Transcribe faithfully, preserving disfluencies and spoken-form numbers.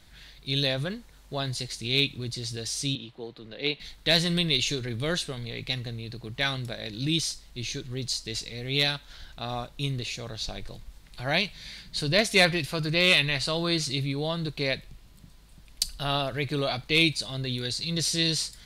eleven, one sixty-eight, which is the C equal to the A. Doesn't mean it should reverse from here. It can continue to go down, but at least it should reach this area uh, in the shorter cycle. All right, so that's the update for today. And as always, if you want to get uh, regular updates on the U S indices,